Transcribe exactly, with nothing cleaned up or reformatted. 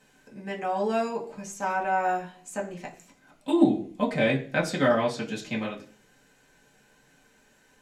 Manolo Quesada seventy-fifth. Ooh, okay. That cigar also just came out of the